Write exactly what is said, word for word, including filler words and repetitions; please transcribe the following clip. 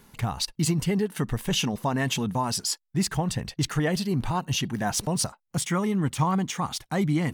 Cast is intended for professional financial advisors. This content is created in partnership with our sponsor, Australian Retirement Trust, A B N,